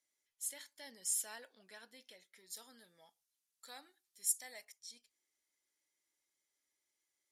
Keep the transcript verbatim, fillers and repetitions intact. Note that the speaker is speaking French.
Certaines salles ont gardé quelques ornements, comme des stalactites.